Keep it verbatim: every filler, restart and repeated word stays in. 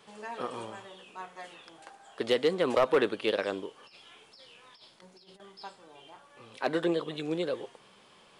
Enggak, uh -uh. Kemarin itu. Kejadian jam berapa diperkirakan, Bu? Jam empat loh, Pak. Ada dengar bunyi-bunyi enggak, Bu?